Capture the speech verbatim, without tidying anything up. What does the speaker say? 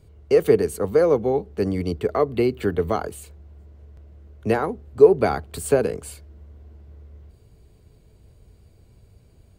If it is available, then you need to update your device. Now, go back to Settings.